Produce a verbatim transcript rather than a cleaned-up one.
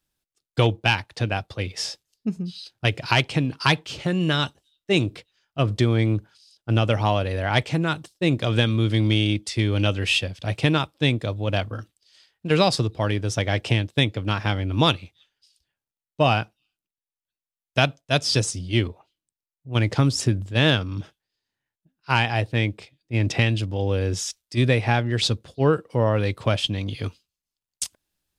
go back to that place. Mm-hmm. Like I can, I cannot think of doing another holiday there. I cannot think of them moving me to another shift. I cannot think of whatever. And there's also the party that's like, I can't think of not having the money, but that that's just you. When it comes to them, I, I think the intangible is, do they have your support or are they questioning you?